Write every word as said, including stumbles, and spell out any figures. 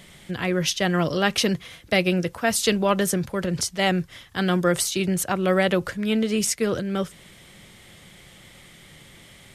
an Irish general election, begging the question what is important to them. A number of students at Loreto Community School in Milford